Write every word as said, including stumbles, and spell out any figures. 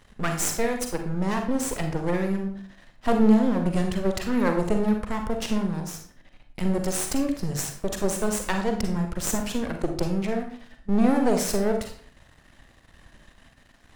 My spirits with madness and delirium had now begun to retire within their proper channels, and the distinctness which was thus added to my perception of the danger nearly served